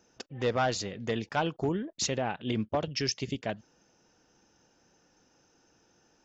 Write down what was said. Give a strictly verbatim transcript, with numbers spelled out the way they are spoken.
de base del càlcul serà l'import justificat.